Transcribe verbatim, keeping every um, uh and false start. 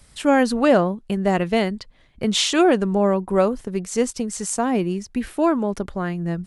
Trars will, in that event, ensure the moral growth of existing societies before multiplying them.